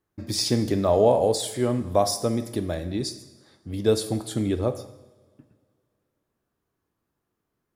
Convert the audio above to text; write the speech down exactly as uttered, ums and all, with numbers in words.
ein bisschen genauer ausführen, was damit gemeint ist, wie das funktioniert hat?